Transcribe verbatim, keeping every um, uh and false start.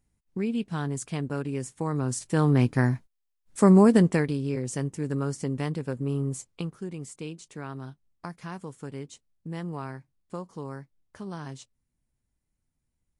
Ritipan is Cambodia's foremost filmmaker. For more than thirty years and through the most inventive of means, including staged drama, archival footage, memoir, folklore, collage,